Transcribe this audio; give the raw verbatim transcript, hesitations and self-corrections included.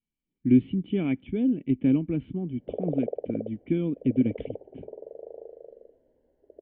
Le cimetière actuel est à l'emplacement du transept du chœur et de la crypte.